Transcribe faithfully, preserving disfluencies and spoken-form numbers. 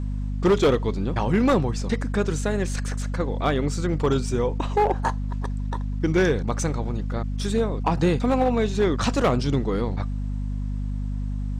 그럴 줄 알았거든요. 야, 얼마나 멋있어. 체크카드로 사인을 싹싹싹 하고, 아 영수증 버려주세요. 근데 막상 가보니까 주세요. 아 네, 서명 한 번만 해주세요. 카드를 안 주는 거예요. 아,